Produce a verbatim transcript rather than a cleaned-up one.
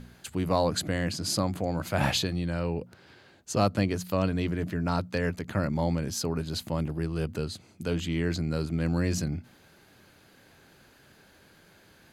we've all experienced in some form or fashion, you know. So I think it's fun, and even if you're not there at the current moment, it's sort of just fun to relive those those years and those memories. And